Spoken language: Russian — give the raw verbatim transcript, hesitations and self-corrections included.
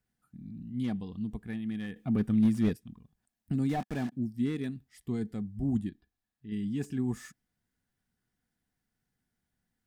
не было. Ну, по крайней мере, об этом неизвестно было. Но я прям уверен, что это будет. И если уж